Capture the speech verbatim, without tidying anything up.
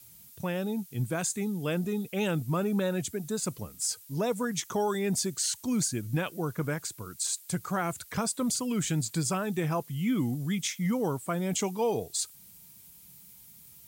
planning, investing, lending, and money management disciplines. Leverage Corient's exclusive network of experts to craft custom solutions designed to help you reach your financial goals.